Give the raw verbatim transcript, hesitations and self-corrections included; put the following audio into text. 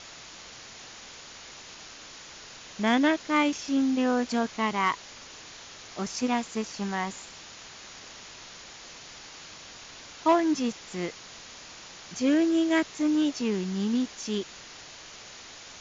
ななかい診療所からお知らせします。本日じゅうにがつにじゅうににち